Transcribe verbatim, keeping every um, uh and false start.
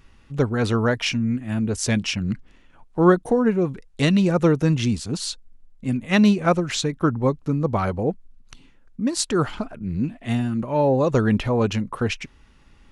the resurrection and ascension, were recorded of any other than Jesus in any other sacred book than the Bible, Mister Hutton and all other intelligent Christians